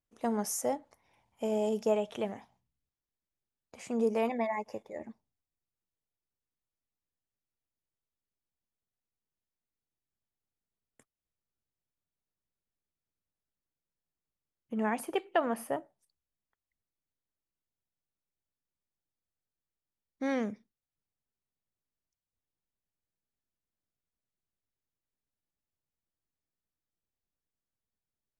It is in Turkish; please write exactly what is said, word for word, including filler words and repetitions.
diploması e, gerekli mi? Düşüncelerini merak ediyorum. Üniversite diploması. Hmm,